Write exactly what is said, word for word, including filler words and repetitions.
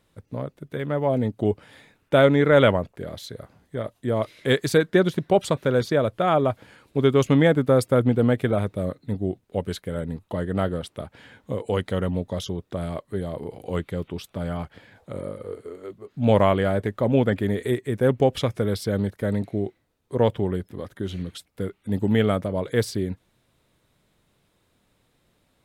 Että no, et, et ei me vaan niin kuin, tämä on niin relevantti asia. Ja, ja se tietysti popsahtelee siellä täällä, mutta jos me mietitään sitä, että miten mekin lähdetään niin kuin opiskelemaan niin kaiken näköistä oikeudenmukaisuutta ja, ja oikeutusta ja ö, moraalia ja etiikkaa muutenkin, niin ei, ei teillä popsahtele siellä mitkään niin kuin rotuun liittyvät kysymykset niin kuin millään tavalla esiin.